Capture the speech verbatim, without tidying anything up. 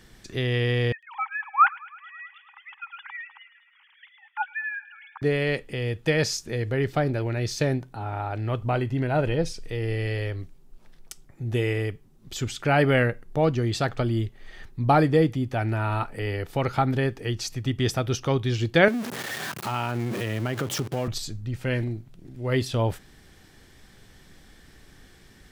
eh, the uh, test uh, verifying that when I send a not valid email address, uh, the subscriber Pojo is actually validated and a, a four hundred H T T P status code is returned. And uh, MyCode supports different ways of